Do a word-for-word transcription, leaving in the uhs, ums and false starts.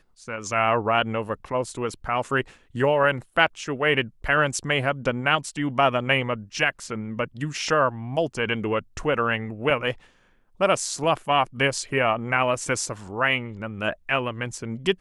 says I, riding over close to his palfrey. "Your infatuated parents may have denounced you by the name of Jackson, but you sure molted into a twittering Willie. Let us slough off this here analysis of rain and the elements and get